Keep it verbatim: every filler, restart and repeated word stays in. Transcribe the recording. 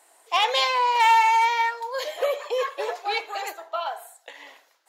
É meu! Where's the bus?